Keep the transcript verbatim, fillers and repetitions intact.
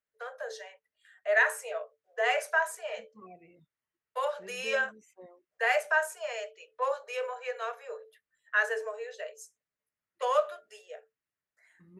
tanta gente. Era assim, ó, dez pacientes. Maria. Por Meu dia, dez pacientes. Por dia morria nove, oito. Às vezes morria os dez. Todo dia.